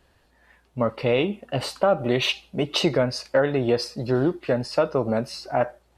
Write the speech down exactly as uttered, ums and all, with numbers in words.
Marquette established Michigan's earliest European settlements at